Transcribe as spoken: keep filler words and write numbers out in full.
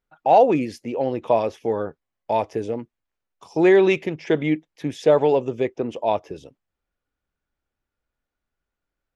always the only cause for autism, clearly contribute to several of the victims' autism.